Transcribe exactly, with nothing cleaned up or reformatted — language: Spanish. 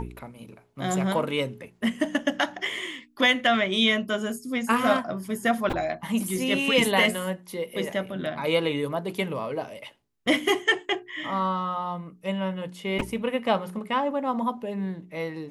Camila, no Ajá. sea corriente. Cuéntame, y entonces fuiste, ah, a, fuiste a Polar. Ay, sí, fuiste, en la noche. Fuiste a Polar. Ay, el idioma de quien lo habla, eh. um, en la noche, sí, porque quedamos como que, ay, bueno, vamos a, en el